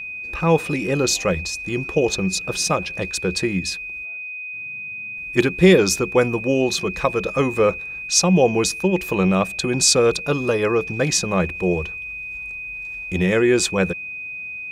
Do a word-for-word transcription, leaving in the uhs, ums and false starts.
powerfully illustrates the importance of such expertise. It appears that when the walls were covered over, someone was thoughtful enough to insert a layer of masonite board. In areas where the